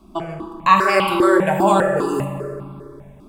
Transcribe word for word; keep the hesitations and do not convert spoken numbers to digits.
I had to learn the hard way.